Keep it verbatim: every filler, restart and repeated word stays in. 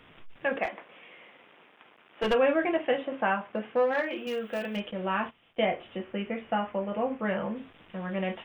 Okay. So the way we're going to finish this off, before you go to make your last stitch, just leave yourself a little room, and we're going to